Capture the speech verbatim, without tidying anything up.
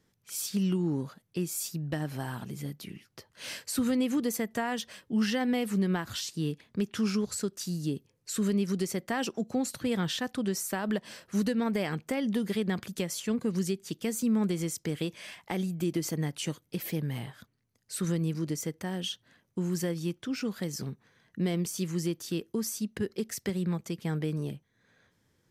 Si lourds et si bavards les adultes. Souvenez-vous de cet âge où jamais vous ne marchiez, mais toujours sautilliez. Souvenez-vous de cet âge où construire un château de sable vous demandait un tel degré d'implication que vous étiez quasiment désespéré à l'idée de sa nature éphémère. Souvenez-vous de cet âge où vous aviez toujours raison, même si vous étiez aussi peu expérimenté qu'un beignet.